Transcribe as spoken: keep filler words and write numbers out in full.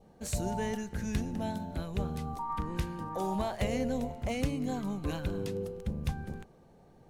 滑る車はお前の笑顔が